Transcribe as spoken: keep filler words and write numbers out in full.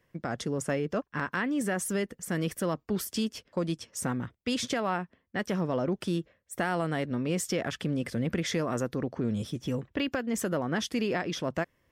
Páčilo sa jej to a ani za svet sa nechcela pustiť chodiť sama. Píšťala, naťahovala ruky, stála na jednom mieste, až kým niekto neprišiel a za tú ruku ju nechytil. Prípadne sa dala na štyri a išla tak,